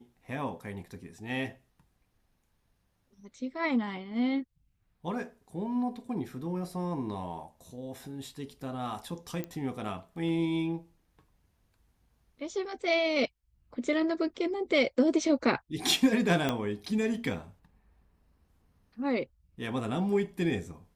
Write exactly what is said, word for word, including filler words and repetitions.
部屋を買いに行くときですね。間違いないね。あれこんなとこに不動屋さんあんな。興奮してきたな。ちょっと入ってみようかな。ウィーン。いらっしゃいませ。こちらの物件なんてどうでしょうか？いきなりだな、おい。いきなりか。はい。いや、まだ何も言ってねえぞ。